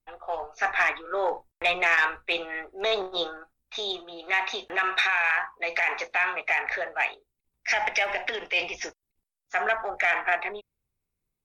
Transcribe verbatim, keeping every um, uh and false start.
ของสภายุโรปในนามเป็นแม่หญิงที่มีหน้าที่นำพาในการจัดตั้งในการเคลื่อนไหวข้าพเจ้าก็ตื่นเต้นที่สุดสำหรับองค์การพันธมิตร